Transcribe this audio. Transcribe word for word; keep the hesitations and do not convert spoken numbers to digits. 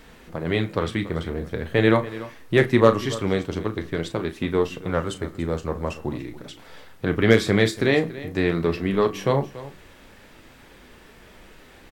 acompañamiento a las víctimas de violencia de género y activar los instrumentos de protección establecidos en las respectivas normas jurídicas. En el primer semestre del dos mil ocho